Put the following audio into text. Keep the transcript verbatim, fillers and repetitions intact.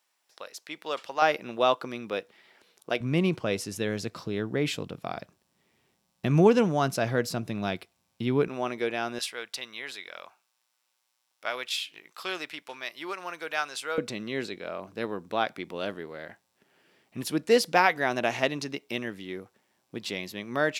place. People are polite and welcoming, but like many places, there is a clear racial divide. And more than once, I heard something like, you wouldn't want to go down this road ten years ago. By which clearly people meant you wouldn't want to go down this road ten years ago. There were black people everywhere. And it's with this background that I head into the interview with James McMurtry.